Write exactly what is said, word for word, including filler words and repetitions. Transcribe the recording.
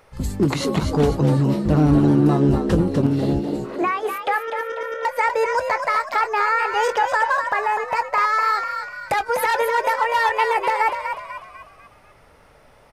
Gusto ko umuntang mangkamkam mo. Nice kam, sabi mo tataka na, di ka pa palang tatak. Tapos sabi mo na ko lang na nadagat